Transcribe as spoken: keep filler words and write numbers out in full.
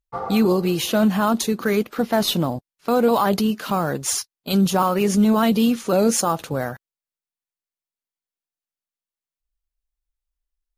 You will be shown how to create professional photo I D cards in Jolly's new I D Flow software.